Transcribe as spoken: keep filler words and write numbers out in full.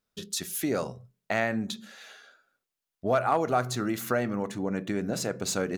to feel. And what I would like to reframe and what we want to do in this episode